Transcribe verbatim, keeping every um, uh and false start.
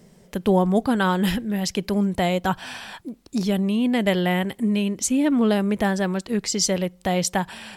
tuo mukanaan myöskin tunteita ja niin edelleen, niin siihen mulla ei ole mitään semmoista yksiselitteistä